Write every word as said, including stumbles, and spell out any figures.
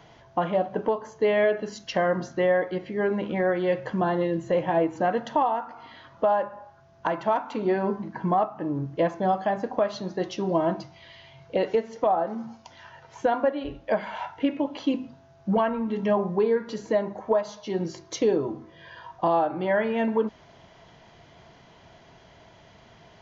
I'll have the books there, the charms there. If you're in the area, come on in and say hi. It's not a talk, but I talk to you. You come up and ask me all kinds of questions that you want. It, it's fun. Somebody, uh, people keep wanting to know where to send questions to. Uh, Marianne would